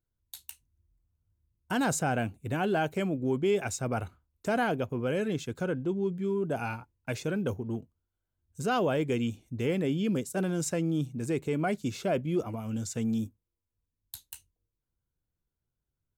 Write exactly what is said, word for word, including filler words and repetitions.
Ana sa ran idan Allah ya kai mu gobe Asabar, tara ga Fabrairun shekarar dubu biyu da ashirin da hudu, za a wayi gari da yanayi mai tsananin sanyi da zai kai maki sha biyu a ma'aunin sanyi.